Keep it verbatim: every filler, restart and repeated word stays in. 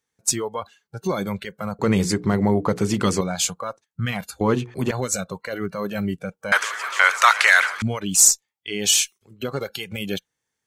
de tulajdonképpen akkor nézzük meg magukat az igazolásokat, mert hogy ugye hozzátok került, ahogy említette, Tucker, Morris, és gyakorlatilag két négyes